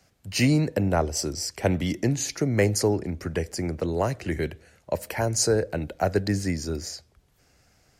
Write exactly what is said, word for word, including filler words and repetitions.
Gene analysis can be instrumental in predicting the likelihood of cancer and other diseases.